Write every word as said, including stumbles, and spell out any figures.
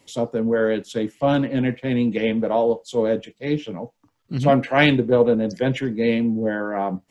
something where it's a fun, entertaining game, but also educational. Mm-hmm. So I'm trying to build an adventure game where um,